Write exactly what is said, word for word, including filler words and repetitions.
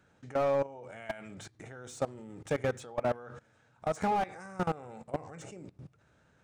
go and here's some tickets or whatever. I was kind of like, oh, Orange came,